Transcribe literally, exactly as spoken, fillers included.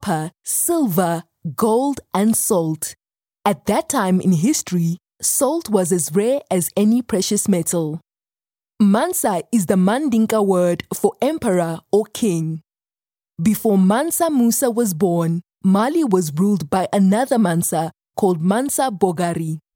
copper, silver, gold, and salt. At that time in history, salt was as rare as any precious metal. Mansa is the Mandinka word for emperor or king. Before Mansa Musa was born, Mali was ruled by another Mansa called Mansa Bogari.